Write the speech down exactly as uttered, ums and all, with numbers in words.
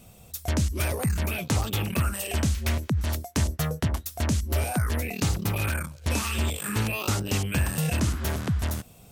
Where is my fucking money? Where is my fucking money, man?